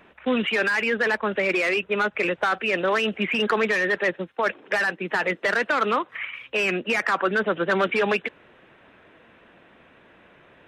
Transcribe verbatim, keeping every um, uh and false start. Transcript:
funcionarios de la Consejería de Víctimas que le estaba pidiendo veinticinco millones de pesos por garantizar este retorno, eh, y acá pues nosotros hemos sido muy